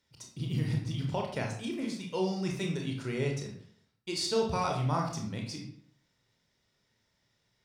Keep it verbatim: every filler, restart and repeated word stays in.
your, your podcast, even if it's the only thing that you're creating, it's still part of your marketing mix. It,